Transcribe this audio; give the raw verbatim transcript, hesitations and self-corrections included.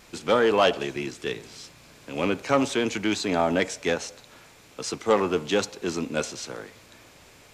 very lightly these days. And when it comes to introducing our next guest, a superlative just isn't necessary.